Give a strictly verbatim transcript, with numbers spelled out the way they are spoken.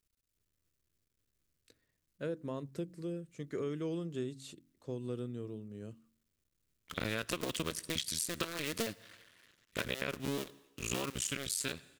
Evet, mantıklı. Çünkü öyle olunca hiç kolların yorulmuyor. Yani ya tabii otomatikleştirse daha iyi de yani eğer bu zor bir süreçse